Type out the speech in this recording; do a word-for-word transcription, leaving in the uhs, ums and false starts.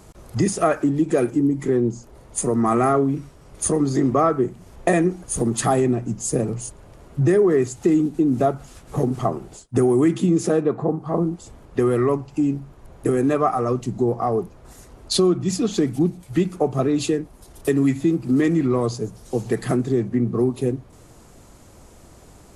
These are illegal immigrants from Malawi, from Zimbabwe, and from China itself. They were staying in that compound. They were working inside the compound. They were locked in. They were never allowed to go out. So this is a good, big operation, and we think many laws of the country have been broken.